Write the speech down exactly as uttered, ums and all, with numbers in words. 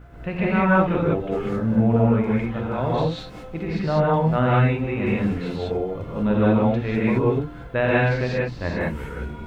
Taken out of the water and moored away to the house, it is now nine p m so on the long table there sits Andrew.